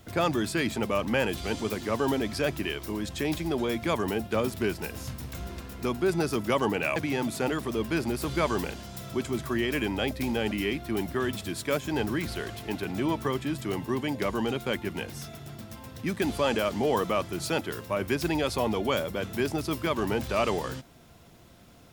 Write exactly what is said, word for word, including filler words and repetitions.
A conversation about management with a government executive who is changing the way government does business. The Business of Government I B M Center for the Business of Government, which was created in nineteen ninety-eight to encourage discussion and research into new approaches to improving government effectiveness. You can find out more about the center by visiting us on the web at business of government dot org.